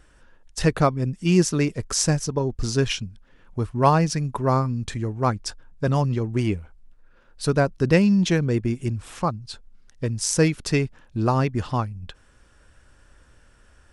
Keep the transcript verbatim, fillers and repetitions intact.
Take up an easily accessible position with rising ground to your right and on your rear, so that the danger may be in front and safety lie behind.